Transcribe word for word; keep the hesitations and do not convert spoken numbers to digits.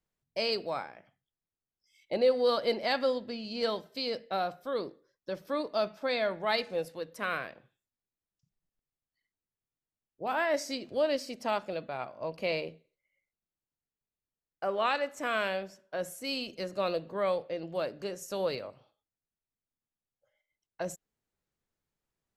A Y. And it will inevitably yield uh, fruit. The fruit of prayer ripens with time. Why is she, what is she talking about? Okay. A lot of times a seed is going to grow in what? Good soil.